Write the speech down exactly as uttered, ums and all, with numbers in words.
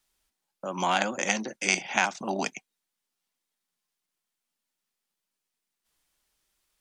a mile and a half away.